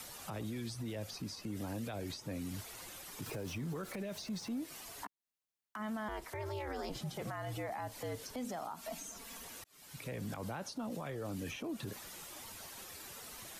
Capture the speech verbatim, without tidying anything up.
I use the F C C land values thing because you work at F C C? I'm uh, currently a relationship manager at the Tisdale office. Okay, now that's not why you're on the show today.